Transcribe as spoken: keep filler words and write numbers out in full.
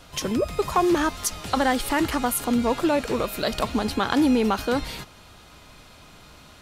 schon mitbekommen habt, aber da ich Fancovers von Vocaloid oder vielleicht auch manchmal Anime mache,